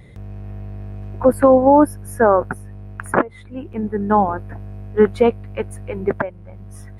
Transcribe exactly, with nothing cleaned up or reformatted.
Kosovo's Serbs, especially in the north, reject its independence.